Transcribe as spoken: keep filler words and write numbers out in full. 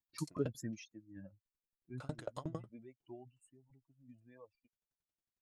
Çok garipsemiştim ya. Böyle Kanka ama bebek doğdu suya bırakıyorsun yüzmeye başlıyor.